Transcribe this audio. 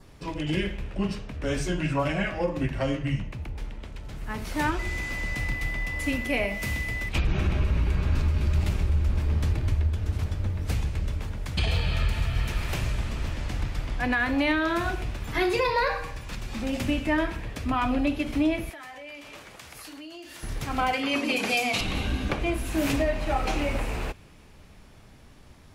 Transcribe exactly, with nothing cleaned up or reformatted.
के लिए कुछ पैसे भिजवाए हैं और मिठाई भी। अच्छा ठीक है। अनन्या। हाँ जी मामा। देख बेटा, मामू ने कितने सारे स्वीट्स हमारे लिए भेजे हैं, कितने सुंदर चॉकलेट्स।